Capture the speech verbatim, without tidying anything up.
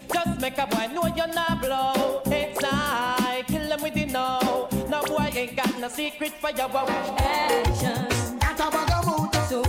Just make a boy know you're not blow. It's I kill them with the no. No boy ain't got no secret for your action. Got a bag of mood. So